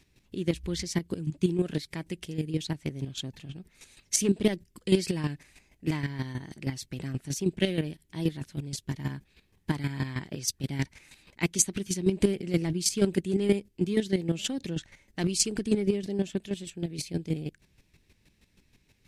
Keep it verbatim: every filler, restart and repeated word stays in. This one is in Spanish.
y después ese continuo rescate que Dios hace de nosotros, ¿no? Siempre es la, la, la esperanza, siempre hay razones para, para esperar. Aquí está precisamente la visión que tiene Dios de nosotros. La visión que tiene Dios de nosotros es una visión de,